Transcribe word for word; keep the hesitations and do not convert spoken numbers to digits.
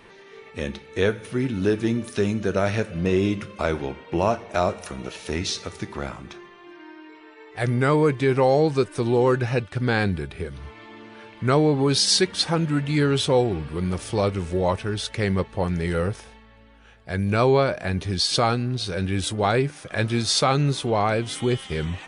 And every living thing that I have made I will blot out from the face of the ground." And Noah did all that the Lord had commanded him. Noah was six hundred years old when the flood of waters came upon the earth. And Noah and his sons and his wife and his sons' wives with him